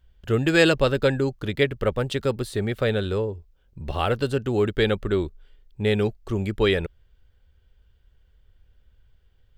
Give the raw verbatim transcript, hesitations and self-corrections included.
రెండువేల పదకొండు క్రికెట్ ప్రపంచకప్ సెమీఫైనల్లో భారత జట్టు ఓడిపోయినప్పుడు నేను కృంగిపోయాను.